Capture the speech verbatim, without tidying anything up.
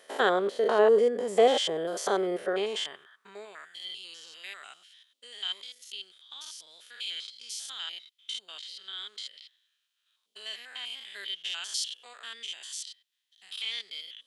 found that I was in possession of some information, more than he was aware of, that it seemed possible for him to decide to what it amounted. Whether I had heard it just or unjust, a candid